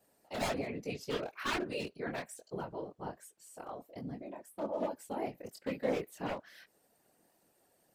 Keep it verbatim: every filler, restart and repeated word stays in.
And I'm here to teach you how to be your next level Lux self and live your next level Lux life. It's pretty great. So